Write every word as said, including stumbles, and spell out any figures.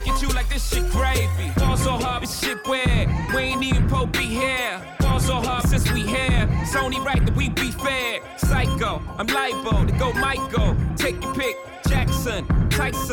Get you like this shit gravy. Ball so hard, this shit weird. We ain't even po be here. Ball so hard since we here. It's only right that we be fair. Psycho, I'm liable to go Michael. Take your pick, Jackson, Tyson.